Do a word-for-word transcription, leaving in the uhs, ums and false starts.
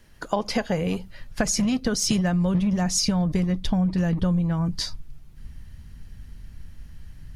altérée facilite aussi la modulation vers le ton de la dominante.